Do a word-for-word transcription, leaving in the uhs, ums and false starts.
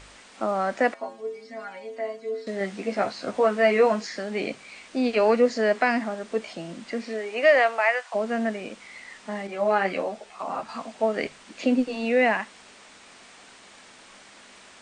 呃，在跑步机上一待就是一个小时，或者在游泳池里一游就是半个小时不停，就是一个人埋着头在那里，哎、呃，游啊游，跑啊跑，或者听听音乐啊。